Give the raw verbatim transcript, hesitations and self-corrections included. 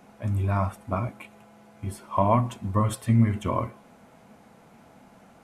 And he laughed back, his heart bursting with joy.